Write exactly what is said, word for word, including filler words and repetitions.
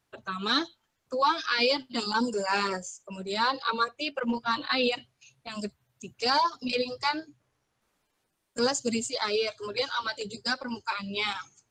Pertama, tuang air dalam gelas. Kemudian, amati permukaan air. Yang ketiga, miringkan gelas berisi air. Kemudian, amati juga permukaannya.